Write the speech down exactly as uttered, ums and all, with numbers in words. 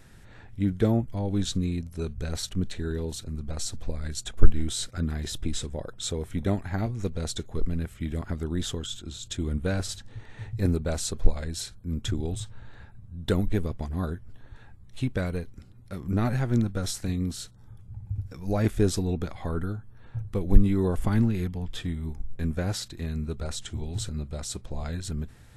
You don't always need the best materials and the best supplies to produce a nice piece of art. So if you don't have the best equipment, if you don't have the resources to invest in the best supplies and tools, don't give up on art. Keep at it. Not having the best things, life is a little bit harder, but when you are finally able to invest in the best tools and the best supplies and